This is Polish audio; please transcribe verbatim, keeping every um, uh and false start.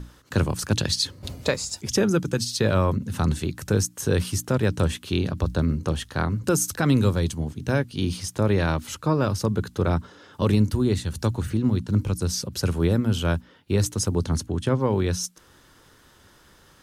Karwowska, cześć. Cześć. Chciałem zapytać cię o fanfic. To jest historia Tośki, a potem Tośka. To jest coming of age movie, tak? I historia w szkole osoby, która orientuje się w toku filmu i ten proces obserwujemy, że jest osobą transpłciową, jest